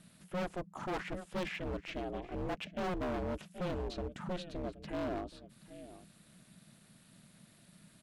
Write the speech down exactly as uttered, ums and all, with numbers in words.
Very coarse fish in the channel, and much elbowing with fins and twisting of tails.